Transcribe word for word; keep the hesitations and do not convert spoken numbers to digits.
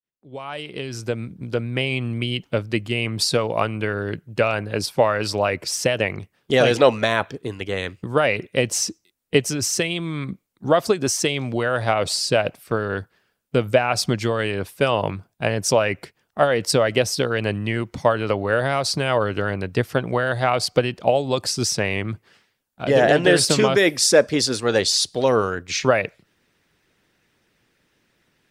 Why is the the main meat of the game so underdone as far as like setting? Yeah, like, there's no map in the game. Right. It's it's the same, roughly the same warehouse set for the vast majority of the film, and it's like, all right, so I guess they're in a new part of the warehouse now, or they're in a different warehouse, but it all looks the same. Uh, yeah, there, and there's, there's two uh, big set pieces where they splurge. Right.